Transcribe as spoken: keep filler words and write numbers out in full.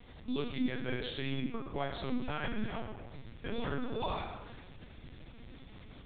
looking at that scene for quite some time now and learned a lot.